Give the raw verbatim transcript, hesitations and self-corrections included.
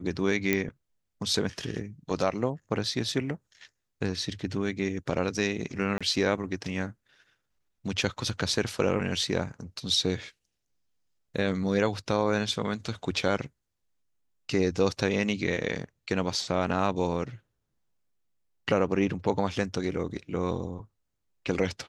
que tuve que un semestre botarlo, por así decirlo. Es decir, que tuve que parar de ir a la universidad porque tenía muchas cosas que hacer fuera de la universidad. Entonces, eh, me hubiera gustado en ese momento escuchar que todo está bien y que, que no pasaba nada por, claro, por ir un poco más lento que lo, que lo, que el resto.